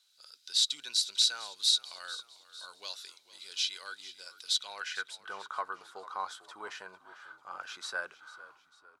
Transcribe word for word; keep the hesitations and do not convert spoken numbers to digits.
uh, the students themselves are are wealthy, because she argued that the scholarships don't cover the full cost of tuition. Uh, she said,